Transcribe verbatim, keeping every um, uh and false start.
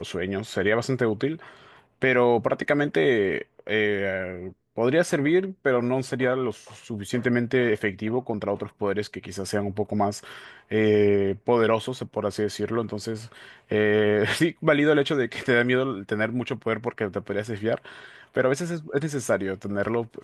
sueños. Sería bastante útil, pero prácticamente eh, podría servir, pero no sería lo su- suficientemente efectivo contra otros poderes que quizás sean un poco más eh, poderosos, por así decirlo. Entonces, eh, sí, valido el hecho de que te da miedo el tener mucho poder porque te podrías desviar, pero a veces es, es necesario tenerlo